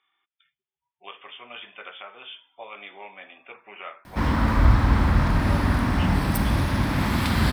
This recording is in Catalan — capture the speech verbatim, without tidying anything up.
Les persones interessades poden igualment interposar qualsevol